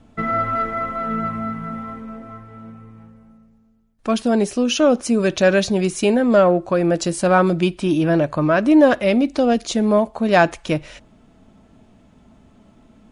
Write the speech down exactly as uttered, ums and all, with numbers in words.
Poštovani slušaoci, u večerašnjim visinama u kojima će sa vama biti Ivana Komadina emitovat ćemo koljatke.